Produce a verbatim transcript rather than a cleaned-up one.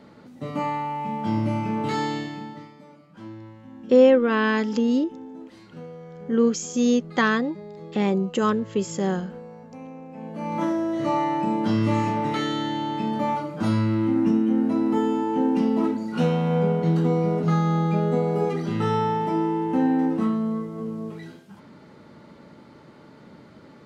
Era Lee, Lucy Tan, and John Fraser.